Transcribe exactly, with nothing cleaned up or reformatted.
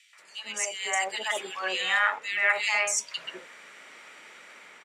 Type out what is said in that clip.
Universidades de California, Berkeley y Berkeley.